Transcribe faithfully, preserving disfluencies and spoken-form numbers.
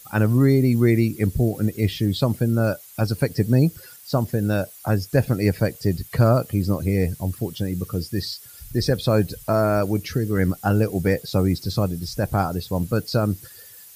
and a really, really important issue, something that has affected me, something that has definitely affected Kirk. He's not here, unfortunately, because this this episode uh, would trigger him a little bit, so he's decided to step out of this one. But um,